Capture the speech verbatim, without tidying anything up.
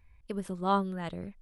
It was a long letter,